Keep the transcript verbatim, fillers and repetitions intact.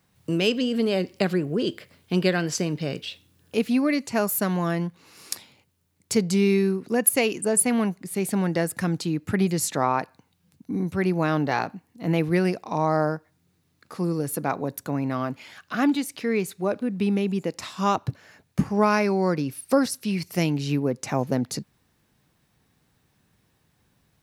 maybe even every week, and get on the same page. If you were to tell someone to do, let's say, let's say one, say someone does come to you pretty distraught, pretty wound up, and they really are clueless about what's going on. I'm just curious, what would be maybe the top priority, first few things you would tell them to?